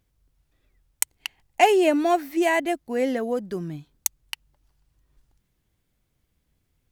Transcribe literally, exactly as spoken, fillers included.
eye mɔ vi aɖe koe le wo dome.